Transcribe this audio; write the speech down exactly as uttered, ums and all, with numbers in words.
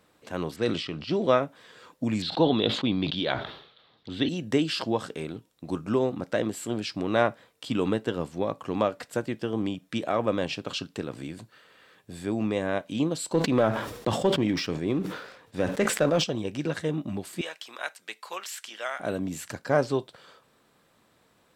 את הנוזל של ג'ורה ולזכור מאיפה היא מגיעה. זה אי די שכוח אל, גודלו מאתיים עשרים ושמונה קילומטר רבוע, כלומר קצת יותר מפי ארבע מהשטח של תל אביב, והוא מהאיים הסקוטיים הפחות מיושבים, והטקסט הבא שאני אגיד לכם מופיע כמעט בכל סקירה על המזקקה הזאת,